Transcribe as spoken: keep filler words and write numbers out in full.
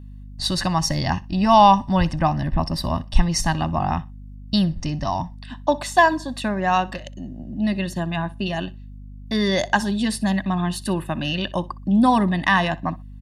så ska man säga, jag mår inte bra när du pratar så. Kan vi snälla bara inte idag. Och sen så tror jag, nu kan du säga om jag har fel, i, alltså just när man har en stor familj och normen är ju att man